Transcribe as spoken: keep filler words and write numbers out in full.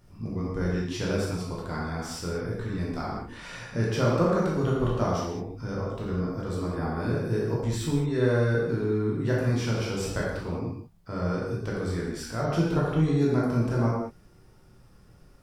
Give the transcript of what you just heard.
mógłbym powiedzieć, cielesne spotkania z klientami. Czy autorka tego reportażu, o którym rozmawiamy, opisuje jak najszersze spektrum tego zjawiska, czy traktuje jednak ten temat